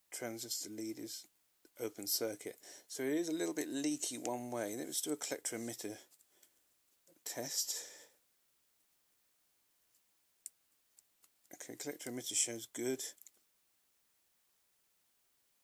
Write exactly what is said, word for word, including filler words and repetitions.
transistor lead is open circuit, so it is a little bit leaky one way. Let's do a collector emitter test. Okay, collector emitter shows good.